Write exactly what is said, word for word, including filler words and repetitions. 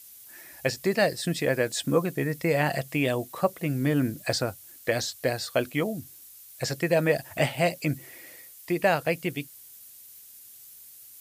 Altså det, der synes jeg, der er det smukke ved det, det er, at det er jo kobling mellem altså, deres, deres religion. Altså det der med at have en... Det, der er rigtig vigtigt,